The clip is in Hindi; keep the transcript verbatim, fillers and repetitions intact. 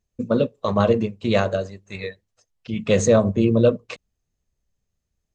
मतलब हमारे दिन की याद आ जाती है कि कैसे हम भी मतलब